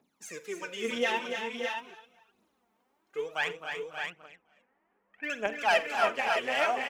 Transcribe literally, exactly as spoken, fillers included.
สือพิมพ์วันนี้ยังรู้ไหมรู้ไหมเรื่องนั้นกลายเป็นข่าวใหญ่แล้ว